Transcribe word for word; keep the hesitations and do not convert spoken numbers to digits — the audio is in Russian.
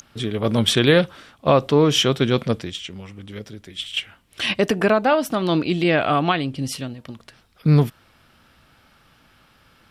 или в одном селе, а то счет идет на тысячи, может быть, две-три тысячи. Это города в основном или маленькие населенные пункты? Ну,